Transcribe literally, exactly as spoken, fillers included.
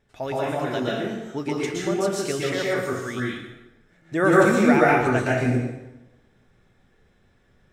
Polyphonic Unlimited will get two months of Skillshare for free. There are a few rappers that can